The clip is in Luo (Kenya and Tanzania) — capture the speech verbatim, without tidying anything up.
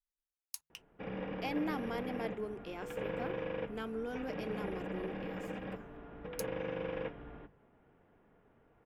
En nam mane maduong' e Afrika? Nam Lolwe en nam maduong' e Afrika.